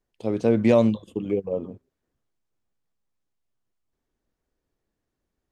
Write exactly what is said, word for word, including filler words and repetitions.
Tabii tabii bir anda fırlıyorlardı.